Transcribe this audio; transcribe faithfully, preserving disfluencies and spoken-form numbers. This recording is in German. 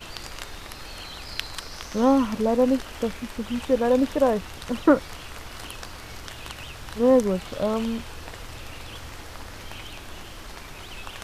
Ja, hat leider nicht, das ist das Lied hier leider nicht gereicht. Sehr gut, ähm...